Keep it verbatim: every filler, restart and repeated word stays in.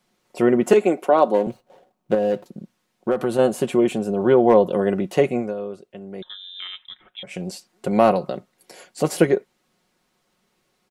So we're going to be taking problems that represent situations in the real world, and we're going to be taking those and making questions to model them. So let's look at